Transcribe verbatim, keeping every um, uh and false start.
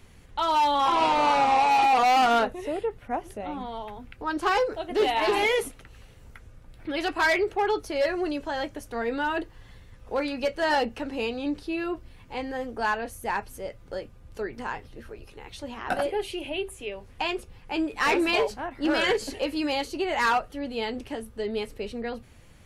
Oh, so depressing. Oh. One time, there's, there's, there's a part in Portal two when you play like the story mode, where you get the companion cube, and then GLaDOS zaps it like three times before you can actually have it. Because she hates you. And and I managed. You managed if you managed to get it out through the end because the Emancipation Girls